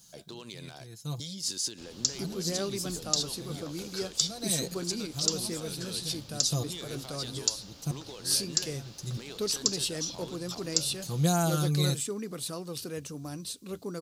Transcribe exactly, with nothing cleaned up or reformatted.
百多年来一直是人类的重要课题。Cinquè, tots coneixem o podem conèixer la Declaració Universal dels Drets Humans reconeguda